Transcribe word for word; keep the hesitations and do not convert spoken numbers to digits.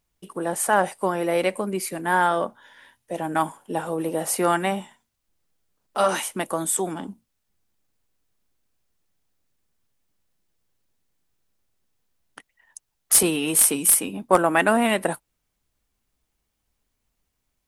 películas, ¿sabes? Con el aire acondicionado, pero no, las obligaciones, ay, me consumen. Sí, sí, sí, por lo menos en el transcurso.